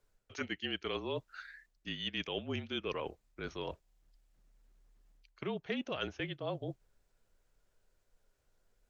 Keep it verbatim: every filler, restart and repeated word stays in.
같은 느낌이 들어서 이제 일이 너무 힘들더라고. 그래서 그리고 페이도 안 세기도 하고.